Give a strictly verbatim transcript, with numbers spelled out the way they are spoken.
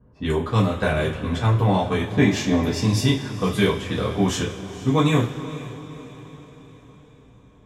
给游客呢带来平昌冬奥会最实用的信息和最有趣的故事。如果你有